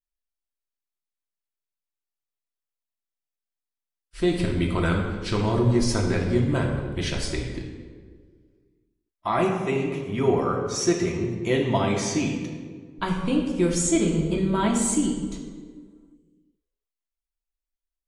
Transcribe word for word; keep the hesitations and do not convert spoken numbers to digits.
فکر می کنم شما روی صندلی من نشسته اید. I think you're sitting in my seat. I think you're sitting in my seat.